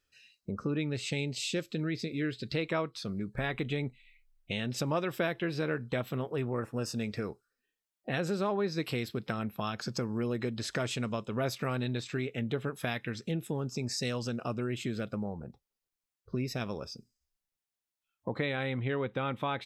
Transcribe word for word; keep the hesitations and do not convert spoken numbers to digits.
including the Shane's shift in recent years to takeout, some new packaging, and some other factors that are definitely worth listening to. As is always the case with Don Fox, it's a really good discussion about the restaurant industry and different factors influencing sales and other issues at the moment. Please have a listen. Okay, I am here with Don Fox,